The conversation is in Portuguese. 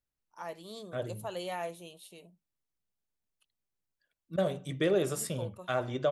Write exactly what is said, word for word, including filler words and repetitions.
Arim, eu Arim. falei, ai, gente, Não, e e beleza, me assim, poupa. ali dá